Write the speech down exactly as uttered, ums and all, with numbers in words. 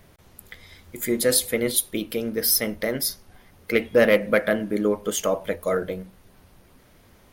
If you just finished speaking this sentence, click the red button below to stop recording.